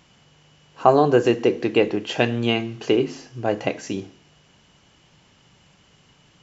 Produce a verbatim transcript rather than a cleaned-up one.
how long does it take to get to Cheng Yan Place by taxi